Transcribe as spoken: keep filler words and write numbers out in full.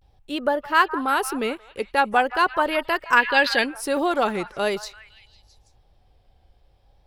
ई बरखाक मासमे एकटा बड़का पर्यटक आकर्षण सेहो रहैत अछि।